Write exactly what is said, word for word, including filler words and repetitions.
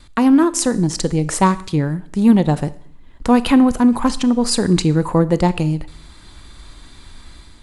I am not certain as to the exact year, the unit of it, though I can with unquestionable certainty record the decade.